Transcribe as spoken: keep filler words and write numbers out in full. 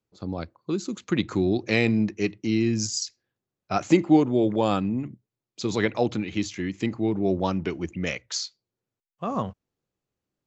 So I'm like, well, this looks pretty cool. And it is, uh, think World War One. So it's like an alternate history. Think World War One, but with mechs. Oh.